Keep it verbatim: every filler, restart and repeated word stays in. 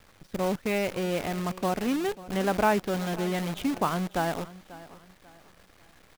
Stroke e Emma Corrin, nella Brighton degli anni cinquanta